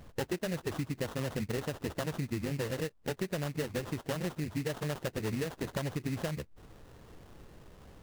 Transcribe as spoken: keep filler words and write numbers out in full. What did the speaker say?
¿O qué tan específicas son las empresas que estamos incluyendo R? ¿O qué tan amplias versus cuán restringidas son las categorías que estamos utilizando?